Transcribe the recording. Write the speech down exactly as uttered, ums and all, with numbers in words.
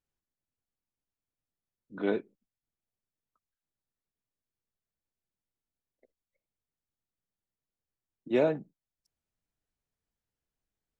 Gra- Ya